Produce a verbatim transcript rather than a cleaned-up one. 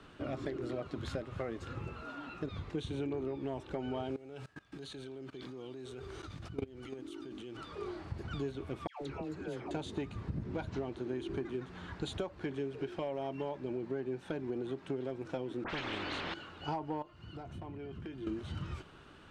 I think there's a lot to be said for it. This is another Up North Combine winner. This is Olympic gold. These are William Gates pigeon. There's a fantastic background to these pigeons. The stock pigeons, before I bought them, were breeding fed winners up to eleven thousand pounds. I bought that family of pigeons